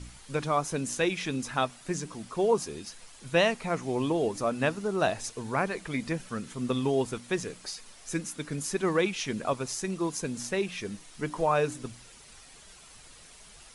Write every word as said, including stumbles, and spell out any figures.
that our sensations have physical causes, their causal laws are nevertheless radically different from the laws of physics, since the consideration of a single sensation requires the